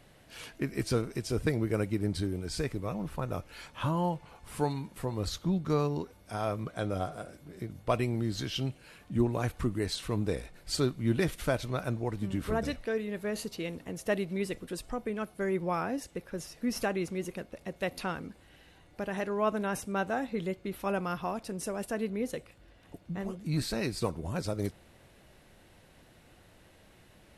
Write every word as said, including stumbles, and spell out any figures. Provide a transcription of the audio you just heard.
It, it's a it's a thing we're going to get into in a second, but I want to find out how, from from a schoolgirl um, and a, a budding musician, your life progressed from there. So you left Fatima, and what did you do from well, there? Well, I did go to university and, and studied music, which was probably not very wise, because who studies music at, the, at that time? But I had a rather nice mother who let me follow my heart, and so I studied music. And well, you say it's not wise. I think it's